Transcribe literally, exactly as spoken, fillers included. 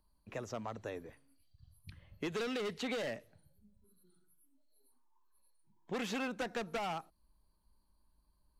ಕೆಲಸ ಮಾಡ್ತಾ ಇದೆ. ಇದರಲ್ಲಿ ಹೆಚ್ಚಿಗೆ ಪುರುಷರಿರ್ತಕ್ಕಂಥ